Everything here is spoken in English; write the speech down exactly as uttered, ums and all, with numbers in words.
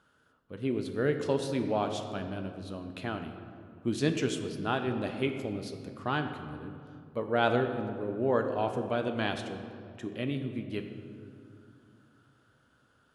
But he was very closely watched by men of his own county, whose interest was not in the hatefulness of the crime committed, but rather in the reward offered by the master to any who could give it.